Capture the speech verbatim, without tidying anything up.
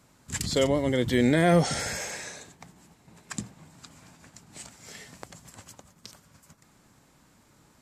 So what I'm going to do now